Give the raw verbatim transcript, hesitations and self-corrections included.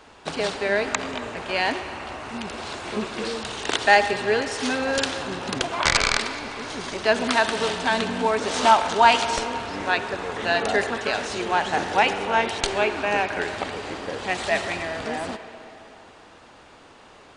Tailsbury, again. Back is really smooth. It doesn't have the little tiny pores. It's not white like the, the turkey tail. So you want that white flesh, white back, or pass that ringer around.